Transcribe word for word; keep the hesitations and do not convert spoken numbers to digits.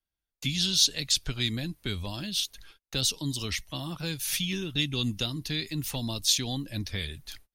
Dieses Experiment beweist, dass unsere Sprache viel redundante Information enthält.